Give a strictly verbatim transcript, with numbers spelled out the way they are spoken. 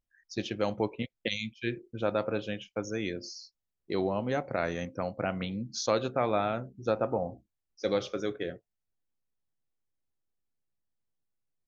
Se tiver um pouquinho quente, já dá pra gente fazer isso. Eu amo ir à praia, então pra mim, só de estar lá já tá bom. Você gosta de fazer o quê?